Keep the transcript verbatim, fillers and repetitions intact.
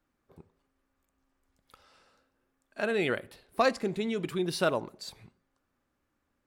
At any rate, fights continue between the settlements.